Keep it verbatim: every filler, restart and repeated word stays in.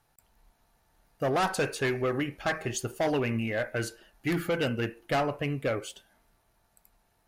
The latter two were repackaged the following year as "Buford and the Galloping Ghost".